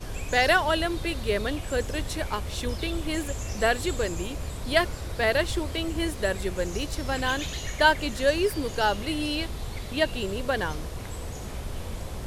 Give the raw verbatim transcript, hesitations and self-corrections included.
پیرا Olympic گیمَن خٲطرٕ چھِ اکھ شوٹنگ ہٕنٛز درجہٕ بندی یتھ پیرا شوٹنگ ہٕنٛز درجہٕ بندی چھِ وَنان تاکہِ جایز مُقابلہٕ یِیہِ یقینی بناونہٕ۔